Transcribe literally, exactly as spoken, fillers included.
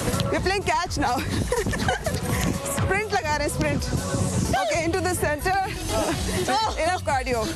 We're playing catch now. Sprint laga rahe, sprint. Okay, into the center. Enough cardio.